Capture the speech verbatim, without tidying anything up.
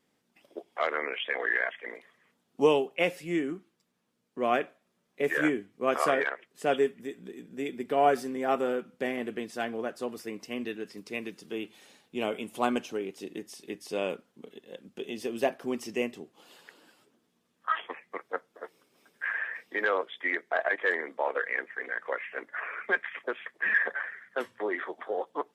I don't understand what you're asking me. Well, F U, right? F U, yeah. right? Oh, so, yeah. so the, the the the guys in the other band have been saying, well, that's obviously intended. It's intended to be, you know, inflammatory. It's it's it's. Uh, is was that coincidental? You know, Steve, I, I can't even bother answering that question. It's just unbelievable.